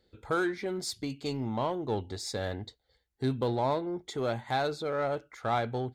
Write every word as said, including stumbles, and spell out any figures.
the Persian-speaking Mongol descent who belonged to a Hazara tribal